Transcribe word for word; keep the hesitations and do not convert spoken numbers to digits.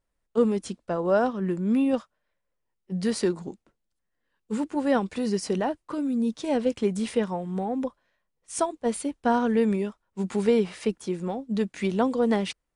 Omotic Power, le mur de ce groupe. Vous pouvez en plus de cela communiquer avec les différents membres sans passer par le mur. Vous pouvez effectivement, depuis l'engrenage